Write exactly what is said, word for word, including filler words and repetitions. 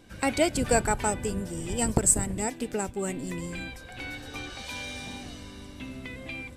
Ada juga kapal tinggi yang bersandar di pelabuhan ini.